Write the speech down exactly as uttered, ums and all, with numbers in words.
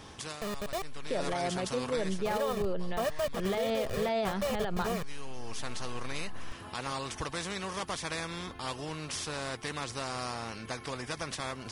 Kiểu lè mấy cái vườn dâu, vườn lê, lê à? Hay là mận? Sant Sadurní. En els propers minuts repassarem alguns eh, temes d'actualitat. Ens,